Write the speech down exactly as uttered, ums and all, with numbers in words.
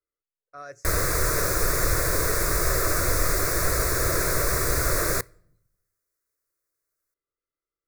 Uh, it's